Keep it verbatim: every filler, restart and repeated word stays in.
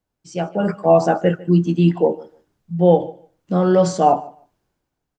sia qualcosa per cui ti dico, boh, non lo so.